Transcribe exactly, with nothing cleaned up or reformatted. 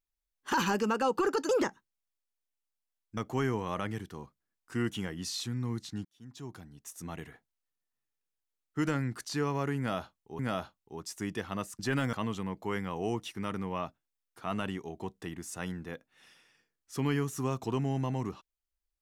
母熊が怒ることいいんだ。声を荒げると空気が一瞬のうちに緊張感に包まれる。普段口は悪いが、が落ち着いて話す。ジェナが彼女の声が大きくなるのはかなり怒っているサインで、その様子は子供を守る